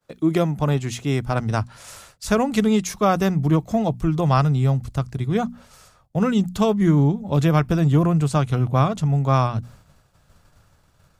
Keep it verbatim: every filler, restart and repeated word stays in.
의견 보내주시기 바랍니다. 새로운 기능이 추가된 무료 콩 어플도 많은 이용 부탁드리고요. 오늘 인터뷰 어제 발표된 여론조사 결과 전문가